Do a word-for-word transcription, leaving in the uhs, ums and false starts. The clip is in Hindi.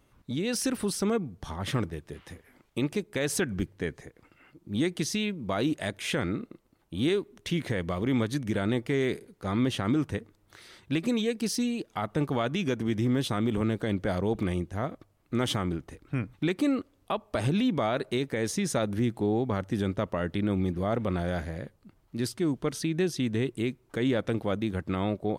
ये सिर्फ उस समय भाषण देते थे, इनके कैसेट बिकते थे। ये किसी बाई एक्शन, ये ठीक है बाबरी मस्जिद गिराने के काम में शामिल थे, लेकिन ये किसी आतंकवादी गतिविधि में शामिल होने का इन पे आरोप नहीं था, न शामिल थे। लेकिन अब पहली बार एक ऐसी साध्वी को भारतीय जनता पार्टी ने उम्मीदवार बनाया है जिसके ऊपर सीधे सीधे एक कई आतंकवादी घटनाओं को